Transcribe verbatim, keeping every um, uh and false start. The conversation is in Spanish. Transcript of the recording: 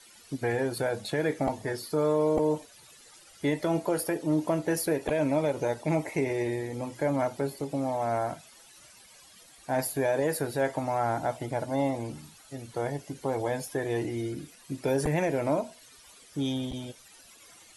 Ve, o sea, chévere, como que esto tiene todo un coste, un contexto detrás, ¿no? La verdad, como que nunca me ha puesto como a, a estudiar eso, o sea, como a, a fijarme en, en todo ese tipo de western y, y todo ese género, ¿no? Y